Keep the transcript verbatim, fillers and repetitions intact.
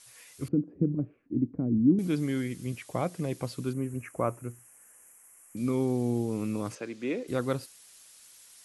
O Santos rebaixou, ele caiu em dois mil e vinte e quatro, né? E passou dois mil e vinte e quatro no, numa Série B. E agora